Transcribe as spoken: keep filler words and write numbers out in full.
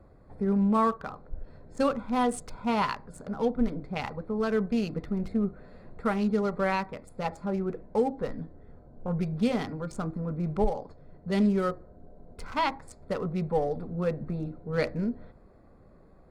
through markup. So it has tags, an opening tag with the letter B between two triangular brackets. That's how you would open or begin where something would be bold. Then your text that would be bold would be written.